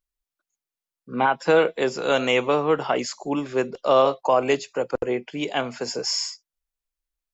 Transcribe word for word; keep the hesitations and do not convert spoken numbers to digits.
Mather is a neighborhood high school with a college preparatory emphasis.